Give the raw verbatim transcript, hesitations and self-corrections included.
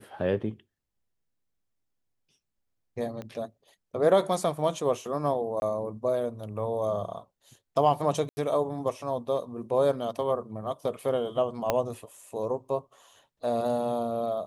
في حياتي. جامد ده. طب ايه رايك مثلا في ماتش برشلونه و- والبايرن اللي هو، طبعا في ماتشات كتير قوي بين برشلونه والد- والبايرن، يعتبر من اكتر الفرق اللي لعبت مع بعض في, في اوروبا. آه